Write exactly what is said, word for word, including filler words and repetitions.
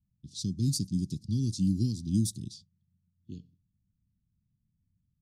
So basically the technology was the use case. Yeah.